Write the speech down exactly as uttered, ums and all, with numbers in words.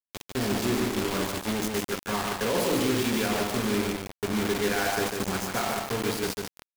It also gives you the opportunity for you to get access to my stock purchases